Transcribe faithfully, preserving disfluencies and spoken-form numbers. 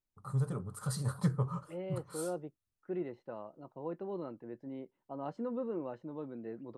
組み立てるの難しいなっていうのは。ええ、それはびっくりでした。なんかホワイトボードなんて別に、あの足の部分は足の部分でも